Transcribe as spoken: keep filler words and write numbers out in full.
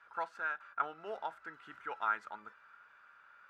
crosshair and will more often keep your eyes on the